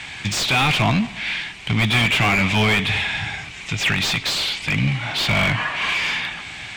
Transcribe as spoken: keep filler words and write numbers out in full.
You'd start on, but we do try and avoid the three six thing. So